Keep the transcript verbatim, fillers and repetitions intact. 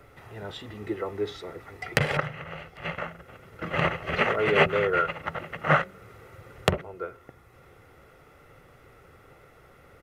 And I'll see if you can get it on this side if I can pick it up. It's right in there on the